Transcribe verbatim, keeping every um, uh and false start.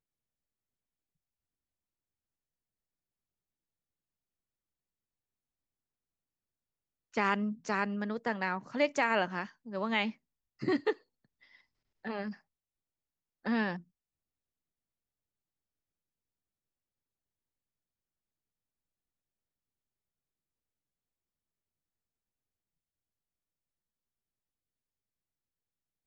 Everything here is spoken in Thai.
จานจานมนุษย์ต่างดาวเขาเรียกจานเหรอคะหรือว่าไงเออเออ